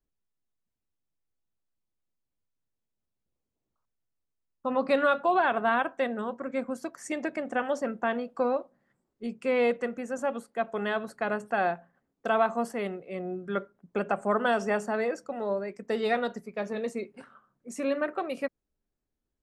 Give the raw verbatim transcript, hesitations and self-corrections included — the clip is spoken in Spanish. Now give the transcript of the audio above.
Como que no acobardarte, ¿no? Porque justo que siento que entramos en pánico y que te empiezas a buscar, a poner a buscar hasta trabajos en, en blo- plataformas, ya sabes, como de que te llegan notificaciones y, y si le marco a mi jefe.